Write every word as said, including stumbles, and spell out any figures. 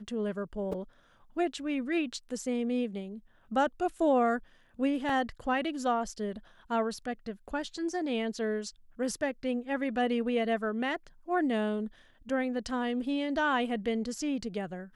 to Liverpool, which we reached the same evening, but before we had quite exhausted our respective questions and answers respecting everybody we had ever met or known during the time he and I had been to sea together.